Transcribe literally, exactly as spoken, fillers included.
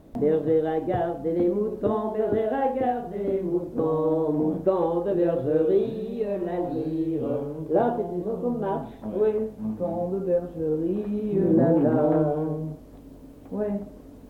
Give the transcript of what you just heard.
Bergère, regardez les moutons, bergère, regardez les moutons, moutons de bergerie, la lyre. Là, c'est une chanson de marche. Oui, moutons de bergerie, la la. Oui.